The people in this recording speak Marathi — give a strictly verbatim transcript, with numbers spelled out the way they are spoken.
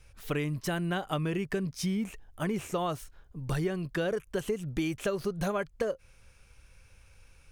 फ्रेंचांना अमेरिकन चीज आणि सॉस भयंकर तसेच बेचवसुद्धा वाटतं.